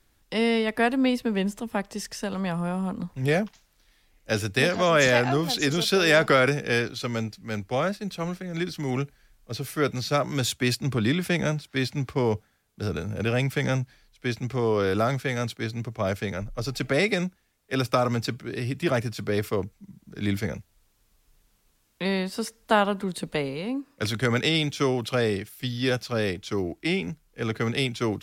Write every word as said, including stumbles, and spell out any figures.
Øh, jeg gør det mest med venstre faktisk, selvom jeg er højrehåndet. Ja. Altså der, hvor jeg... Nu, nu sidder jeg og gør det, øh, så man, man bøjer sin tommelfinger en lille smule, og så fører den sammen med spidsen på lillefingeren, spidsen på... Hvad hedder det? Er det ringfingeren? Spidsen på øh, langfingeren, spidsen på pegefingeren. Og så tilbage igen, eller starter man til, direkte tilbage for lillefingeren? Øh, så starter du tilbage, ikke? Altså kører man en, to, tre, fire, tre, to, en, eller kører man en, to,